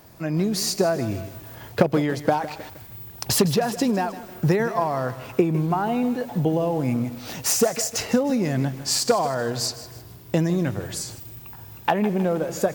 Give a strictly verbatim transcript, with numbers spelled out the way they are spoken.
A new study a couple years back suggesting that there are a mind-blowing sextillion stars in the universe. I didn't even know that sex